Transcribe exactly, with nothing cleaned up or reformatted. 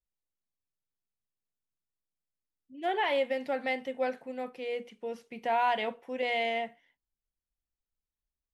Non hai eventualmente qualcuno che ti può ospitare oppure...